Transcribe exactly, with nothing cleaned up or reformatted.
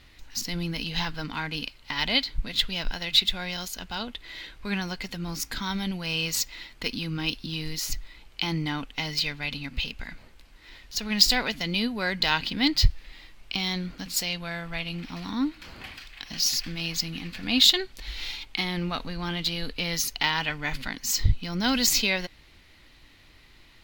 Assuming that you have them already added, which we have other tutorials about, we're going to look at the most common ways that you might use EndNote as you're writing your paper. So we're going to start with a new Word document, and let's say we're writing along this amazing information, and what we want to do is add a reference. You'll notice here that